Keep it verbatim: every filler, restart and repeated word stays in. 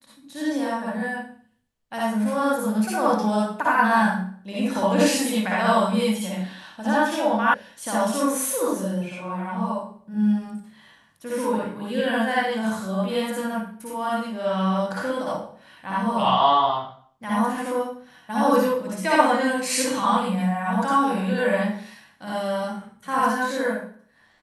之前反正，哎，怎么说呢？怎么这么多大难临头的事情摆到我面前？好像听我妈小时候四岁的时候，然后嗯，就是我我一个人在那个河边在那捉那个蝌蚪，然后啊，然后他说，然后我就我就掉到那个池塘里面，然后刚好有一个人，呃，他好像是。